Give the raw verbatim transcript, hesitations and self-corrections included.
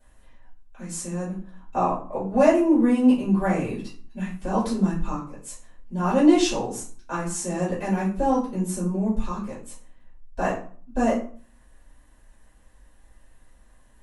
I said, uh, a wedding ring engraved, and I felt in my pockets. Not initials, I said, and I felt in some more pockets. But, but,